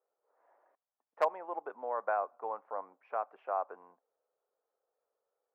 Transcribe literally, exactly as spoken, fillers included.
Tell me a little bit more about going from shop to shop and